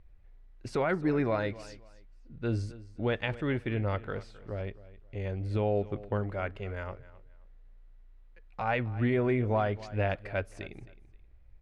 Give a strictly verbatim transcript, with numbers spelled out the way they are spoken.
So I really liked the when after we defeated Nokris, right, and Zol the Worm God came out. I really liked that cutscene.